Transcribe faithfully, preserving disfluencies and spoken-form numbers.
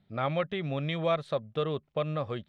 ନାମଟି ମୁନିୱାର୍ ଶବ୍ଦରୁ ଉତ୍ପନ୍ନ ହୋଇଛି ।